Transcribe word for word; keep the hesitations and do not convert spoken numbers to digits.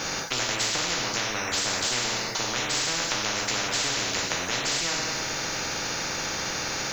La historia moderna de Sarajevo comienza con la declaración de independencia